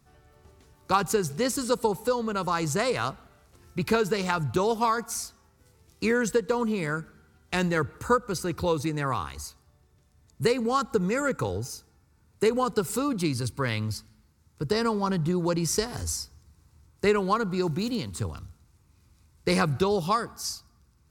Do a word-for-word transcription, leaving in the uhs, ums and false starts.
God says this is a fulfillment of Isaiah because they have dull hearts, ears that don't hear, and they're purposely closing their eyes. They want the miracles, they want the food Jesus brings, but they don't want to do what he says. They don't want to be obedient to him. They have dull hearts.